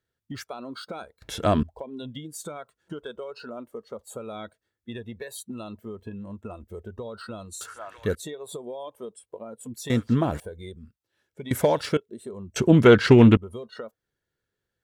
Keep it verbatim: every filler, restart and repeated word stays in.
Die Spannung steigt. Am kommenden Dienstag führt der Deutsche Landwirtschaftsverlag wieder die besten Landwirtinnen und Landwirte Deutschlands. Der Ceres Award wird bereits zum zehnten Mal vergeben. Für die fortschrittliche und umweltschonende Bewirtschaftung